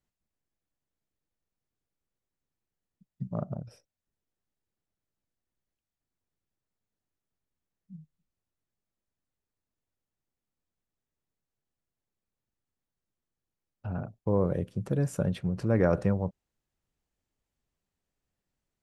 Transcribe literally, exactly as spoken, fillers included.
Mas, ah, pô, é que interessante, muito legal. Tenho